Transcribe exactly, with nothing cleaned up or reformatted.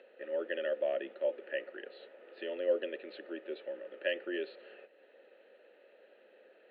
an organ in our body called the pancreas. It's the only organ that can secrete this hormone. The pancreas